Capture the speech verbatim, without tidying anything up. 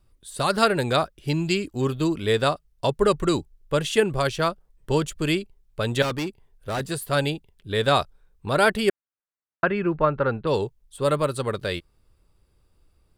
సాధారణంగా హిందీ, ఉర్దూ లేదా అప్పుడప్పుడు పర్షియన్ భాష, భోజ్పురి, పంజాబీ, రాజస్థానీ లేదా మరాఠీ యొక్క భారీ రూపాంతరంతో స్వరపరచబడతాయి.